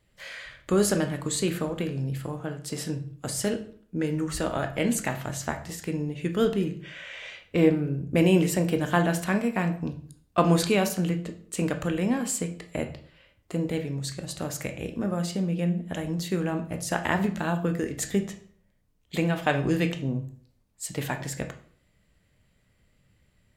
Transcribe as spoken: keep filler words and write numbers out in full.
Både så man har kunne se fordelen i forhold til sådan os selv, men nu så at anskaffe os faktisk en hybridbil. Øhm, men egentlig sådan generelt også tankegangen, og måske også sådan lidt tænker på længere sigt, at den dag vi måske også står og skal af med vores hjem igen, er der ingen tvivl om, at så er vi bare rykket et skridt længere frem i udviklingen, så det faktisk er